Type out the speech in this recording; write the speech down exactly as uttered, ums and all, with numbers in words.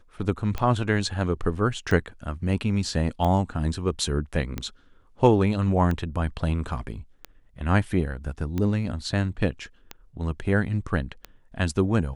for the compositors have a perverse trick of making me say all kinds of absurd things, wholly unwarranted by plain copy, and I fear that the Lily of San Pitch will appear in print as the widow